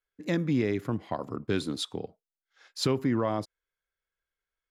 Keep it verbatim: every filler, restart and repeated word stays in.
M B A from Harvard Business School. Sophie Ross